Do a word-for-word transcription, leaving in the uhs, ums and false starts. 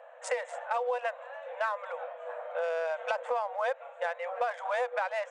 اساس اولا نعملوا بلاتفورم ويب يعني باج ويب على